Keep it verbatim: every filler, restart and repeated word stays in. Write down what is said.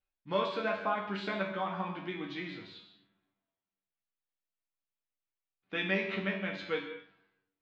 Most of that five percent have gone home to be with Jesus. They made commitments, but